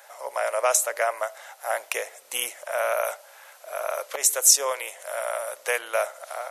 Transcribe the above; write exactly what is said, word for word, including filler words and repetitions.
ormai una vasta gamma anche di uh, uh, prestazioni uh, del uh,